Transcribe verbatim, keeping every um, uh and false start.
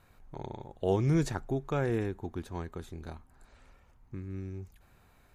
어, 어느 작곡가의 곡을 정할 것인가. 음,